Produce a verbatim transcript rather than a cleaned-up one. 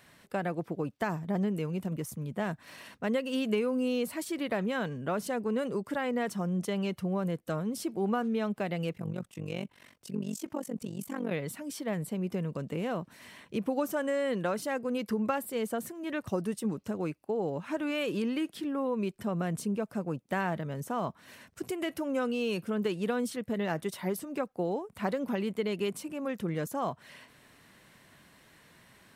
라고 보고 있다라는 내용이 담겼습니다. 만약에 이 내용이 사실이라면 러시아군은 우크라이나 전쟁에 동원했던 십오만 명가량의 병력 중에 지금 이십 퍼센트 이상을 상실한 셈이 되는 건데요. 이 보고서는 러시아군이 돈바스에서 승리를 거두지 못하고 있고 하루에 일, 이 킬로미터만 진격하고 있다라면서 푸틴 대통령이 그런데 이런 실패를 아주 잘 숨겼고 다른 관리들에게 책임을 돌려서